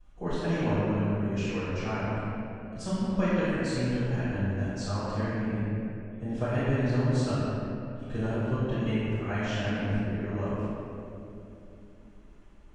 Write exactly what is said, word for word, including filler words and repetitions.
Of course, anyone would reassure a child, but something quite different seemed to have happened in that solitary meeting, and if I had been his own son, he could not have looked at me with eyes shining with greater love.